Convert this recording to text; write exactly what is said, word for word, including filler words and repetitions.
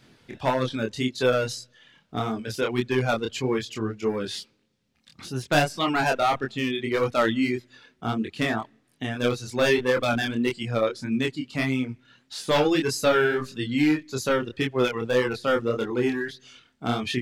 Paul is going to teach us um, is that we do have the choice to rejoice. So this past summer, I had the opportunity to go with our youth um, to camp. And there was this lady there by the name of Nikki Hooks. And Nikki came solely to serve the youth, to serve the people that were there, to serve the other leaders. Um, she